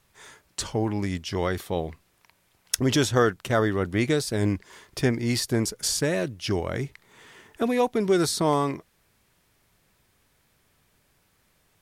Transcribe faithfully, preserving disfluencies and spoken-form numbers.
totally joyful. We just heard Carrie Rodriguez and Tim Easton's Sad Joy. And we opened with a song